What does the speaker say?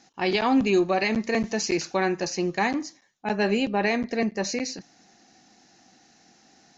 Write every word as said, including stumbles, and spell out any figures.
Allà on diu barem trenta-sis quaranta-cinc anys, ha de dir barem trenta-sis